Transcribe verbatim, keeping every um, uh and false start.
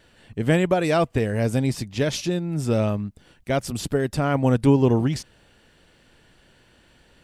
If anybody out there has any suggestions, um, got some spare time, want to do a little research,